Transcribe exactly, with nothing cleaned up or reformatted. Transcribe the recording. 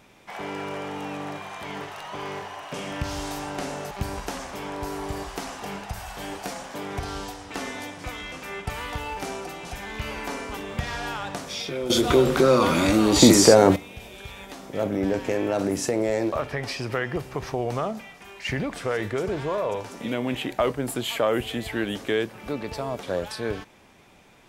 She's a good girl, and she's, she's um, lovely looking, lovely singing. I think she's a very good performer. She looks very good as well. You know, when she opens the show, she's really good. Good guitar player too.